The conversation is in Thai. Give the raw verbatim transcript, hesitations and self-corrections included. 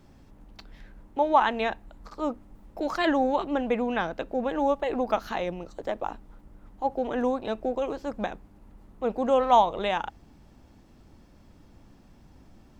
เมื่อวานเนี้ยคือกูแค่รู้ว่ามันไปดูหนังแต่กูไม่รู้ว่าไปดูกับใครมึงเข้าใจปะพอกูมารู้อย่างเงี้ยกูก็รู้สึกแบบเหมือนกูโดนหลอกเลยอะ